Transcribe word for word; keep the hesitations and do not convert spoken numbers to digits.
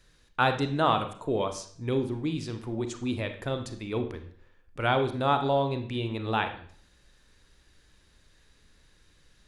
I did not, of course, know the reason for which we had come to the open, but I was not long in being enlightened.